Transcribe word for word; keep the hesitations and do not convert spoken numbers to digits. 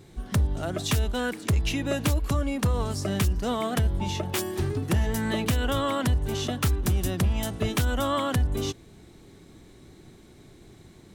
هر چقدر یکی به دو کنی باز دلدارت میشه، دل نگرانت میشه، میره میاد بیقرارت میشه.